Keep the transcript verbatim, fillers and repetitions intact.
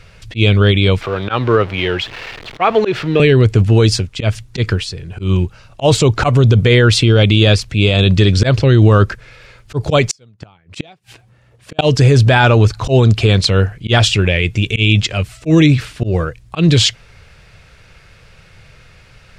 P N Radio for a number of years. He's probably familiar with the voice of Jeff Dickerson, who also covered the Bears here at E S P N and did exemplary work for quite some time. Jeff fell to his battle with colon cancer yesterday at the age of forty-four. Undescribable.